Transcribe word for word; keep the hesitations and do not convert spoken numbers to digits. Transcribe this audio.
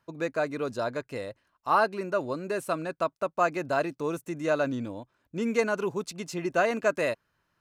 ಹೋಗ್ಬೇಕಾಗಿರೋ ಜಾಗಕ್ಕೆ ಆಗ್ಲಿಂದ ಒಂದೇ ಸಮ್ನೇ ತಪ್ತಪ್ಪಾಗೇ ದಾರಿ ತೋರಿಸ್ತಿದ್ಯಲ ನೀನು, ನಿಂಗೇನಾದ್ರೂ ಹುಚ್ಚ್ ಗಿಚ್ಚ್ ಹಿಡೀತಾ ಏನ್ಕಥೆ?!